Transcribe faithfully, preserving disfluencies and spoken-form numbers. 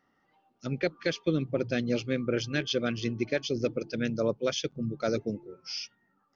En cap cas poden pertànyer els membres nats abans indicats al departament de la plaça convocada a concurs.